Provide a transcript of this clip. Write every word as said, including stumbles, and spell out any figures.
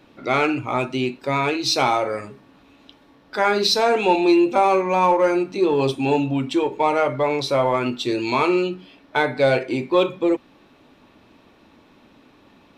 kan hati kaisar. Kaisar meminta Laurentius membujuk para bangsawan Jerman agar ikut ber